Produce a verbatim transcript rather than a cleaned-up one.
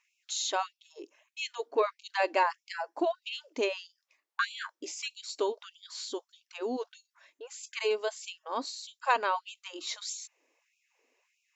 choque. E no corpo da gata, comentei. Ah, e se gostou do nosso conteúdo, inscreva-se em nosso canal e deixe o